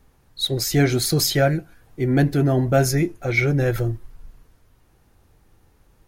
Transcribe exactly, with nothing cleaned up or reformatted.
Son siège social est maintenant basé à Genève.